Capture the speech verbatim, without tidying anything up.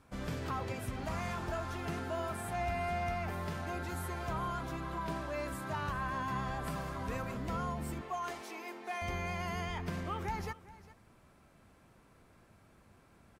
Alguém se lembra de você? Eu disse onde tu estás. Meu irmão se põe de pé. O rege...